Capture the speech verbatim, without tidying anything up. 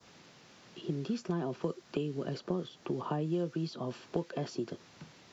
in this line of work they were exposed to higher risk of work accidents